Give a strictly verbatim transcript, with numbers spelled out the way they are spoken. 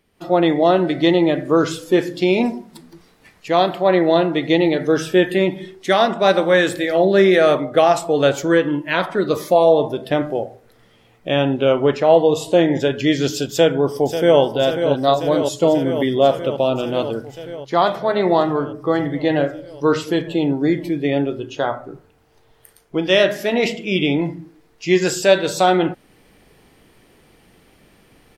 twenty-one, beginning at verse fifteen. John twenty-one, beginning at verse fifteen. John, by the way, is the only um, gospel that's written after the fall of the temple, and uh, which all those things that Jesus had said were fulfilled, that uh, not one stone would be left upon another. John twenty-one, we're going to begin at verse fifteen, read to the end of the chapter. When they had finished eating, Jesus said to Simon,